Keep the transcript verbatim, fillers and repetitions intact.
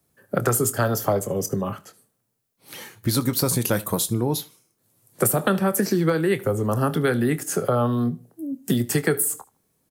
Das ist keinesfalls ausgemacht. Wieso gibt es das nicht gleich kostenlos? Das hat man tatsächlich überlegt. Also man hat überlegt, ähm, die Tickets